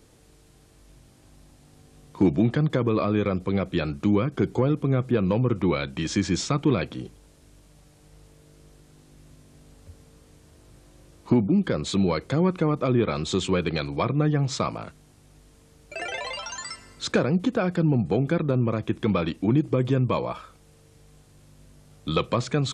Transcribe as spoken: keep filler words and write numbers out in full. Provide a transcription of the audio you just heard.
Hubungkan kabel aliran pengapian dua ke koil pengapian nomor dua di sisi satu lagi. Hubungkan semua kawat-kawat aliran sesuai dengan warna yang sama. Sekarang kita akan membongkar dan merakit kembali unit bagian bawah. Lepaskan